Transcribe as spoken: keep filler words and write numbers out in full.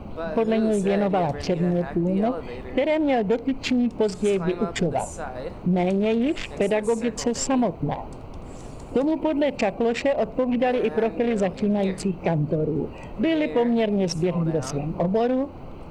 podle něj věnovala předmětům, které měl dotyčný později vyučovat. Méně již pedagogice samotné. Tomu podle Čakloše odpovídali i profily začínajících kantorů. Byli poměrně zběhlí ve svém oboru,